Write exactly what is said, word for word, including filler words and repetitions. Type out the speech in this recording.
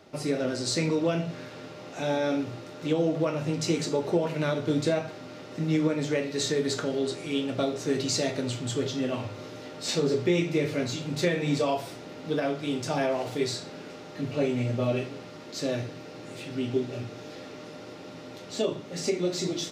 The other is a single one. Um, the old one I think takes about a quarter of an hour to boot up. The new one is ready to service calls in about thirty seconds from switching it on. So there's a big difference. You can turn these off without the entire office complaining about it uh, if you reboot them. So let's take a look, see which